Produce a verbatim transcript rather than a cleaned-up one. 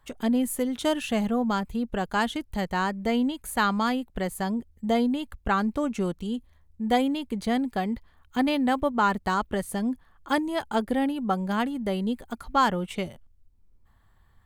કચ્છ અને સિલ્ચર શહેરોમાંથી પ્રકાશિત થતા દૈનિક સામાયિક પ્રસંગ, દૈનિક પ્રાંતોજ્યોતિ, દૈનિક જનકંઠ અને નબબાર્તા પ્રસંગ અન્ય અગ્રણી બંગાળી દૈનિક અખબારો છે.